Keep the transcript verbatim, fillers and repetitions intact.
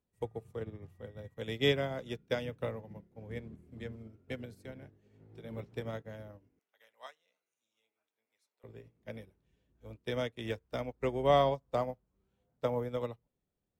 foco fue, el, fue, la, fue la higuera, y este año, claro, como, como bien, bien, bien menciona, tenemos el tema acá, acá en Ovalle y en el sector de Canela. Es un tema que ya estamos preocupados, estamos, estamos viendo con las,